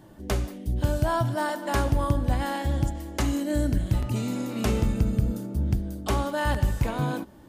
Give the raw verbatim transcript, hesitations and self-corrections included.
A love like that won't last. Didn't I give you all that I got?